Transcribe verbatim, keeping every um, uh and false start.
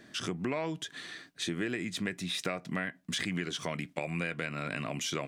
is geblowd. Ze willen iets met die stad, maar misschien willen ze gewoon die panden hebben en, en Amsterdam